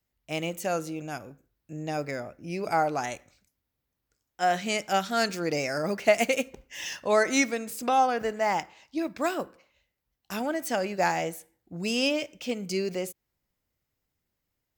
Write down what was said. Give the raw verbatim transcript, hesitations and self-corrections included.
and it tells you no, no, girl, you are like a hint, a hundred air, okay? Or even smaller than that. You're broke. I want to tell you guys, we can do this.